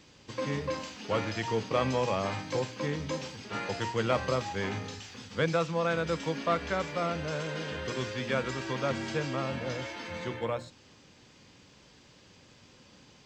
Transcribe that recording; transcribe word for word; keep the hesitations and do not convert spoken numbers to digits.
Che quasi ti compramos porque porque quella pra ver vendas morena de Copacabana todos os dias de toda semana seu coração